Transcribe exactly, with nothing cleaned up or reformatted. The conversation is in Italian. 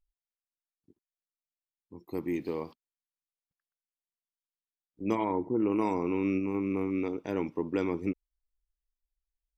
Ho capito. No, quello no, non, non- non- era un problema che